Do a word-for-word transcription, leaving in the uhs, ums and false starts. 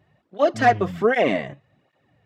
What type mm. of friend?